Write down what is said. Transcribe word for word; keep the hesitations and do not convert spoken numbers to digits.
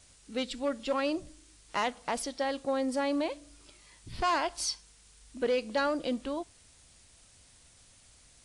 which would join at acetyl coenzyme A. Fats break down into